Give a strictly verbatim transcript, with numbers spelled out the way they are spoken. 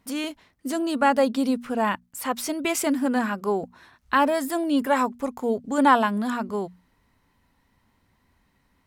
दि जोंनि बादायगिरिफोरा साबसिन बेसेन होनो हागौ आरो जोंनि ग्राहकफोरखौ बोना लांनो हागौ।